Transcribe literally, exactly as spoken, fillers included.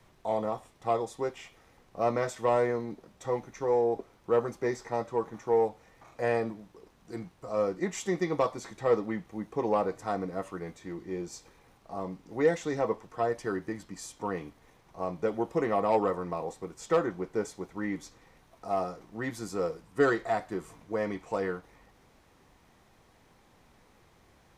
on-off toggle switch, uh, master volume, tone control, reference bass contour control, and the uh, interesting thing about this guitar that we, we put a lot of time and effort into is um, we actually have a proprietary Bigsby spring um, that we're putting on all Reverend models, but it started with this with Reeves. Uh, Reeves is a very active whammy player.